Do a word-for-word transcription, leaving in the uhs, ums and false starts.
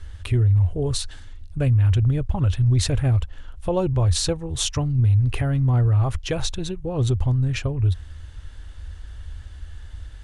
Securing a horse, they mounted me upon it, and we set out, followed by several strong men carrying my raft just as it was upon their shoulders.